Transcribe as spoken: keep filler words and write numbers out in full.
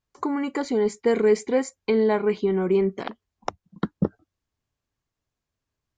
Comunicaciones terrestres en la región oriental.